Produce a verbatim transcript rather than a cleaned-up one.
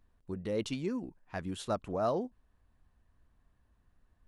Good day to you. Have you slept well?